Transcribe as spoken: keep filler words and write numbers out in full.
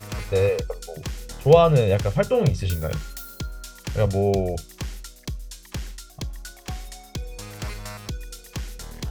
그때 뭐 좋아하는 약간 활동이 있으신가요? 그러니까 뭐